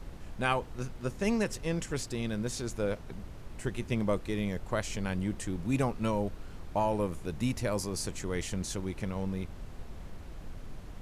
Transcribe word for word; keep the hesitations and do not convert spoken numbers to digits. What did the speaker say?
Now, the, the thing that's interesting, and this is the tricky thing about getting a question on YouTube, we don't know all of the details of the situation, so we can only